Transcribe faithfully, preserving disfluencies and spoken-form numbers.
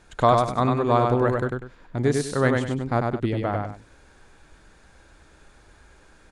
cast an unreliable record, and this arrangement had to be abandoned.